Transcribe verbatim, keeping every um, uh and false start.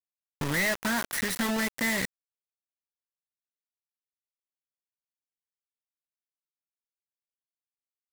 red box or something like that.